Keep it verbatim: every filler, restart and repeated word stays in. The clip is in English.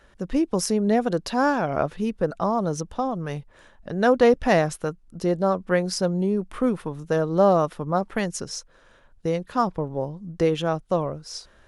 The people seemed never to tire of heaping honors upon me, and no day passed that did not bring some new proof of their love for my princess, the incomparable Dejah Thoris.